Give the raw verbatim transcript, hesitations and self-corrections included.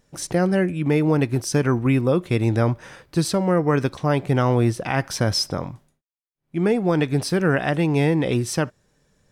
down there, you may want to consider relocating them to somewhere where the client can always access them. You may want to consider adding in a separate